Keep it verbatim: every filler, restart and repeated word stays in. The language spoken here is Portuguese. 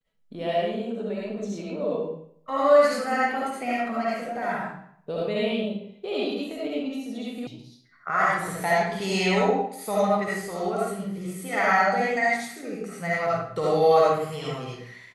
E aí, tudo bem contigo? Oi, Giovana, quanto tempo? Como é que você tá? Tô bem. E aí, o que que você tem visto de filmes? Ai, você sabe que eu sou uma pessoa assim, viciada em Netflix, né? Eu adoro filme.